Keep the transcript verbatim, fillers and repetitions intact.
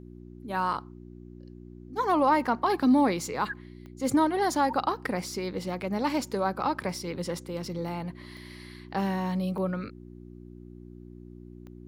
Ja ne on ollut aika, aikamoisia. Siis ne on yleensä aika aggressiivisia, että ne lähestyy aika aggressiivisesti ja silleen ää, niin kuin